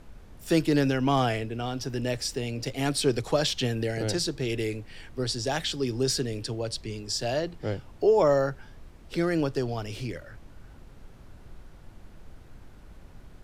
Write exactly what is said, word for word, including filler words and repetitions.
thinking in their mind and on to the next thing to answer the question they're right. anticipating versus actually listening to what's being said right. or hearing what they want to hear.